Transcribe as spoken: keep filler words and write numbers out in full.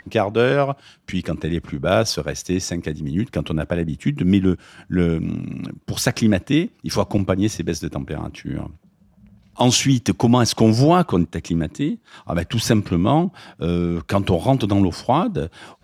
un quart d'heure, puis quand elle est plus basse, rester cinq à dix minutes quand on n'a pas l'habitude. Mais le, le, pour s'acclimater, il faut accompagner ces baisses de température. Ensuite, comment est-ce qu'on voit qu'on est acclimaté ? Ah ben, tout simplement, euh, quand on rentre dans l'eau froide,